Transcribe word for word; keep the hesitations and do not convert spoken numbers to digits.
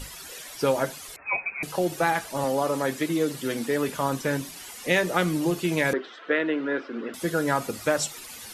So I've pulled back on a lot of my videos, doing daily content, and I'm looking at expanding this and, and figuring out the best